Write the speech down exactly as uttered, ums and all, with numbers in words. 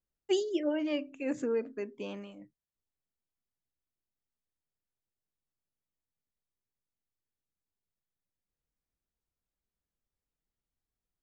Sí, oye, qué suerte tienes.